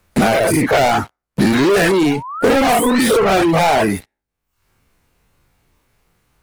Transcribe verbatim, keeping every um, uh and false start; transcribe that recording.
Na katika Biblia hii kuna mafundisho mbalimbali